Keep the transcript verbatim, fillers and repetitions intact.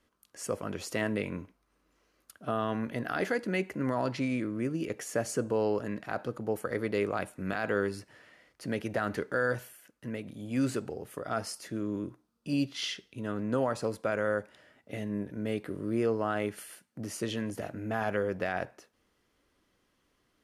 self-understanding. Um, and I try to make numerology really accessible and applicable for everyday life matters, to make it down to earth and make it usable for us to each, you know, know ourselves better and make real life decisions that matter, that